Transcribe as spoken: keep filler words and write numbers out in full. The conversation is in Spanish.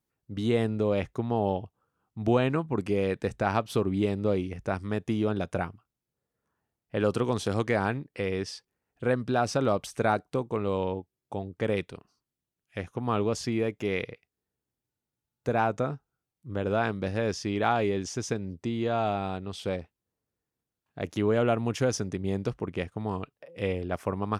viendo, es como bueno porque te estás absorbiendo ahí, estás metido en la trama. El otro consejo que dan es reemplaza lo abstracto con lo concreto. Es como algo así de que trata, ¿verdad? En vez de decir, ay, él se sentía, no sé. Aquí voy a hablar mucho de sentimientos porque es como eh, la forma más